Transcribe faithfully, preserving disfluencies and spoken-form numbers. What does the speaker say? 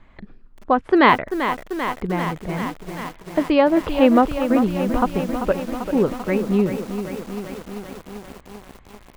What's the matter? What's the matter? demanded Ben, as the other came up grinning and puffing, but full of great news.